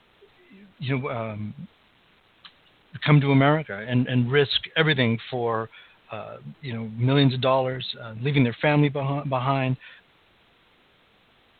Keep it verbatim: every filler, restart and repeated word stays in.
you know, um, come to America and, and risk everything for, uh, you know, millions of dollars, uh, leaving their family behind, behind.